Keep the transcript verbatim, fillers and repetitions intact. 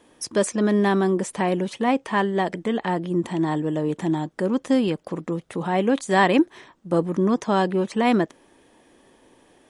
በእስልምና መንግስት ኃይሎች ላይ ታላቅ ድል አግኝተናል ብለው የተናገሩት የኩርዶቹ ኃይሎች ዛሬም በቡድኑ ተዋጊዎች ላይ